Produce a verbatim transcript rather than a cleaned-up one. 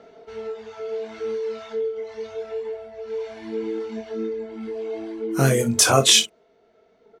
I am touched